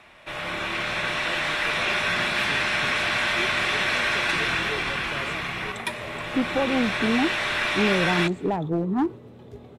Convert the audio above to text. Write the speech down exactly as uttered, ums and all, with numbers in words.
Y por último le damos la aguja